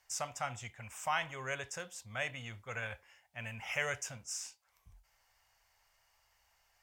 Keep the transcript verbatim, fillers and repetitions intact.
Sometimes you can find your relatives. Maybe you've got a, an inheritance